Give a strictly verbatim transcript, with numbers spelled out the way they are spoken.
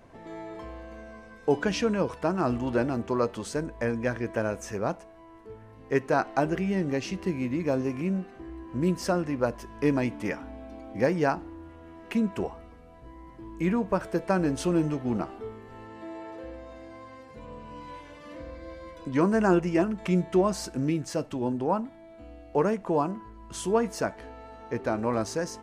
Okasione hortan alduden antolatu zen elgarretaratze bat, eta Adrien Gaxitegiri galdegin mintzaldi bat emaitea. Gaia, kintua. Hiru partetan entzunen duguna. Jonden aldian, kintuaz mintzatu ondoan, oraikoan, zuaitzak, eta nolaz ez,